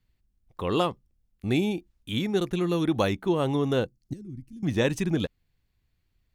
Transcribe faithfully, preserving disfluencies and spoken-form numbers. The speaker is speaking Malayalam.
കൊള്ളാം! നീ ഈ നിറത്തിലുള്ള ഒരു ബൈക്ക് വാങ്ങുമെന്ന് ഞാൻ ഒരിക്കലും വിചാരിച്ചിരുന്നില്ല.